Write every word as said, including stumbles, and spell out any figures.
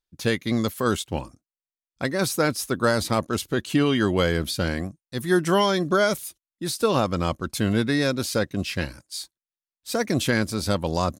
taking the first one. I guess that's the grasshopper's peculiar way of saying, if you're drawing breath, you still have an opportunity at a second chance. Second chances have a lot